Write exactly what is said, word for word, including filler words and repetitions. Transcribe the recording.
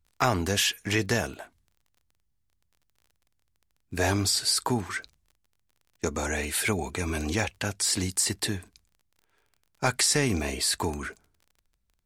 Anders Rydell. Vems skor? Jag bör ej fråga, men hjärtat slits itu. Ack, säg mig, skor,